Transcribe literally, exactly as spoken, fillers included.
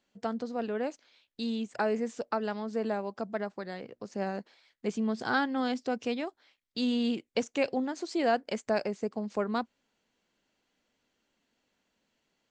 tantos valores y a veces hablamos de la boca para afuera, eh, o sea, decimos, ah, no, esto, aquello, y es que una sociedad está, eh, se conforma